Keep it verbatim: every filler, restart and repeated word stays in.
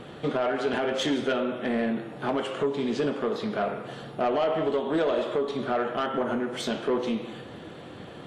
powders and how to choose them and how much protein is in a protein powder. Uh, a lot of people don't realize protein powders aren't one hundred percent protein.